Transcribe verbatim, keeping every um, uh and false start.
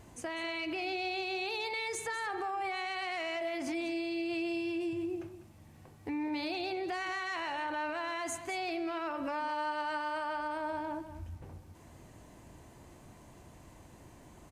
Seguin saboyerji minder vestimoga.